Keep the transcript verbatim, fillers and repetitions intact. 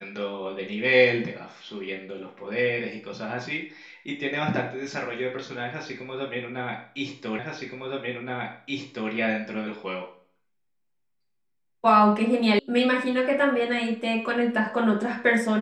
subiendo de nivel, te vas subiendo los poderes y cosas así. Y tiene bastante desarrollo de personajes, así como también una historia, así como también una historia dentro del juego. Wow, qué genial. Me imagino que también ahí te conectas con otras personas